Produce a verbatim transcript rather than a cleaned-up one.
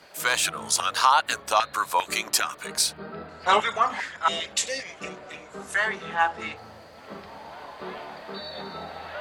Professionals on hot and thought-provoking topics. Hello everyone, uh, today I'm, I'm very happy.